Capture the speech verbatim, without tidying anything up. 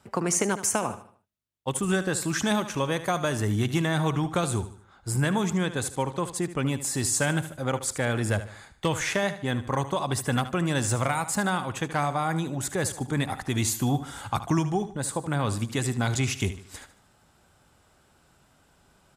Komisi napsala: Odsuzujete slušného člověka bez jediného důkazu. Znemožňujete sportovci plnit si sen v Evropské lize. To vše jen proto, abyste naplnili zvrácená očekávání úzké skupiny aktivistů a klubu neschopného zvítězit na hřišti.